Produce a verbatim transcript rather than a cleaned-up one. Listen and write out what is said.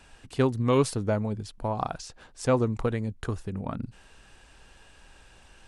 killed most of them with his paws, seldom putting a tooth in one.